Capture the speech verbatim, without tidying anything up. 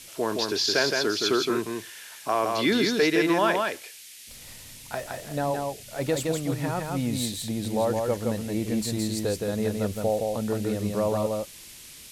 forms to censor certain uh, views they didn't like. I, I, now, I guess, I guess when you have, have these, these large government agencies that many of them fall under the umbrella